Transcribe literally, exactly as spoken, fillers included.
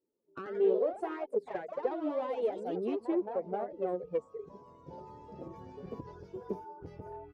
On the alert side, subscribe to W I E S on YouTube for more Illinois history.